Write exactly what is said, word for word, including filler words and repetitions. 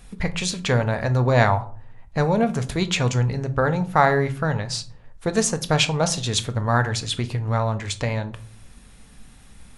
pictures of Jonah and the whale, and one of the three children in the burning fiery furnace, for this had special messages for the martyrs, as we can well understand.